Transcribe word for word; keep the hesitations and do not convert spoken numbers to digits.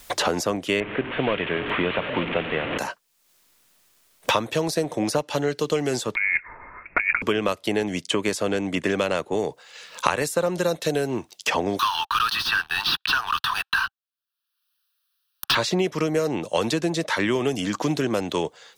전성기의 끄트머리를 부여잡고 있던 때였다. 반평생 공사판을 떠돌면서도 을 맡기는 위쪽에서는 믿을만하고 아랫사람들한테는 경우가 어그러지지 않는 십장으로 통했다. 자신이 부르면 언제든지 달려오는 일꾼들만도